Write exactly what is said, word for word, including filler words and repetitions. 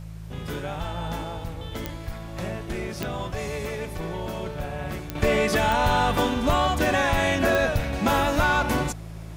Het is alweer voorbij. Deze avond loopt ten einde, maar laat ons